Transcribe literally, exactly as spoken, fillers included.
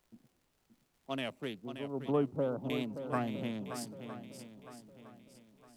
On our free, little blue pair of hands, praying hands.